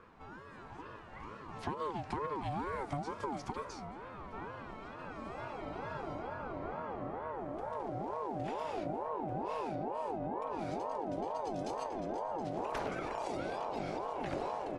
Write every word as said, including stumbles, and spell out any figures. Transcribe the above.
Finally, cámara mía, ¿dónde me estarás?